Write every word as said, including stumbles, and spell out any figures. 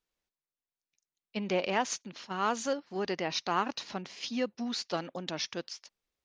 In der ersten Phase wurde der Start von vier Boostern unterstützt.